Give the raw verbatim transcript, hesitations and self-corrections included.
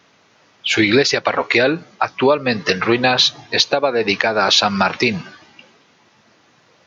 Su iglesia parroquial, actualmente en ruinas, estaba dedicada a San Martín.